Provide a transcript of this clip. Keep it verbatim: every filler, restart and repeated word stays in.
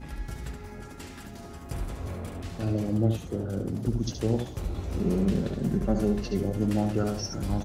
Alors moi je fais euh, beaucoup de sport, euh, de base à hockey, lors de manga, je fais un